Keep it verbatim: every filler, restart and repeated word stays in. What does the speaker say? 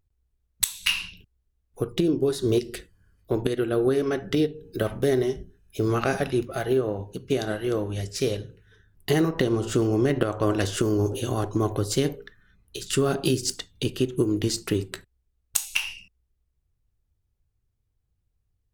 Otim Bosmik obedo lawer madit dok bene i mwaka alip aryo ki pyera aryo wiye acel en otemo cungo me doko lacungo i ot moko cik i Chua East i Kitgum District.